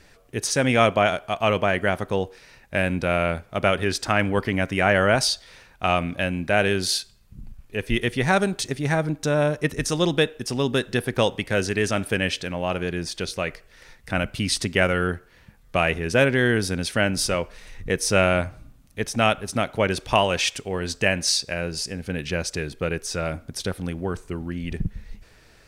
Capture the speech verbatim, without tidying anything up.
It's semi-autobiographical and uh, about his time working at the I R S. Um, and that is, if you if you haven't if you haven't, uh, it, it's a little bit it's a little bit difficult because it is unfinished and a lot of it is just like kind of pieced together by his editors and his friends. So it's uh it's not it's not quite as polished or as dense as Infinite Jest is, but it's uh it's definitely worth the read.